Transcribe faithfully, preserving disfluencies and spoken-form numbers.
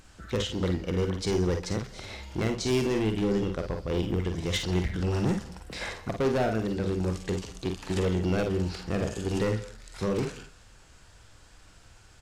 Notification bell enable ചെയ്ത് വെച്ചാൽ ഞാൻ ചെയ്യുന്ന വീഡിയോ നിങ്ങൾക്ക് അപ്പോൾ നോട്ടിഫിക്കേഷൻ ലഭിക്കുന്നതാണ്. അപ്പോൾ ഇതാണ് ഇതിൻ്റെ റിമോട്ട് കിറ്റിൽ വരുന്ന ഇതിൻ്റെ സോറി